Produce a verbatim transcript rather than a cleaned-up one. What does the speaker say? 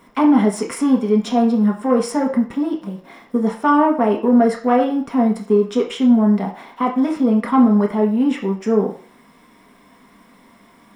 Emma had succeeded in changing her voice so completely that the far-away, almost wailing tones of the Egyptian wonder had little in common with her usual drawl.